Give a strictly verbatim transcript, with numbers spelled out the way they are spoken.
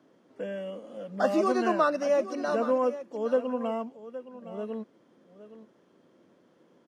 ਅਸੀਂ ਉਹਦੇ ਤੋਂ ਮੰਗਦੇ ਆ ਕਿੰਨਾ ਜਦੋਂ ਉਹਦੇ ਕੋਲੋਂ ਨਾਮ ਉਹਦੇ ਕੋਲੋਂ ਉਹਦੇ ਕੋਲ